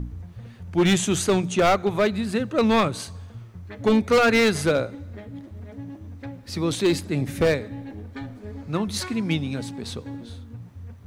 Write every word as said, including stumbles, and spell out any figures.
Por isso, São Tiago vai dizer para nós, com clareza, se vocês têm fé, não discriminem as pessoas.